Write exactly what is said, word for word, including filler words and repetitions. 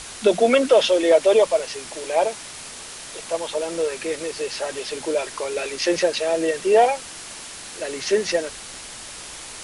Documentos obligatorios para circular. Estamos hablando de que es necesario circular con la licencia nacional de identidad, la licencia